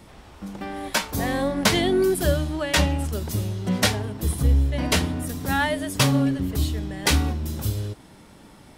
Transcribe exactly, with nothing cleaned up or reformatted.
Mountains of waves floating in the Pacific, surprises for the fishermen.